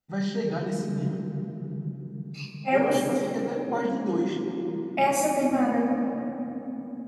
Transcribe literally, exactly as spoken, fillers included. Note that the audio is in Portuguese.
vai chegar nesse nível. É, Eu acho que vai ser até mais de dois. essa temporada